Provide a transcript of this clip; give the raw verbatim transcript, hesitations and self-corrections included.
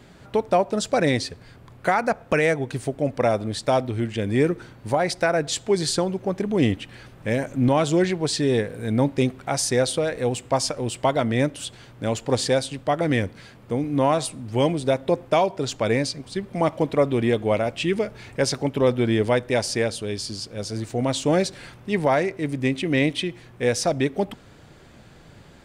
Total transparência. Cada prego que for comprado no estado do Rio de Janeiro vai estar à disposição do contribuinte. É, nós hoje você não tem acesso aos, aos pagamentos, né, aos processos de pagamento. Então nós vamos dar total transparência, inclusive com uma controladoria agora ativa. Essa controladoria vai ter acesso a esses, essas informações e vai, evidentemente, é, saber quanto